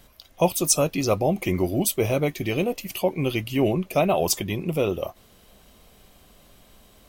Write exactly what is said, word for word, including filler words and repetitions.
Auch zur Zeit dieser Baumkängurus beherbergte die relativ trockene Region keine ausgedehnten Wälder.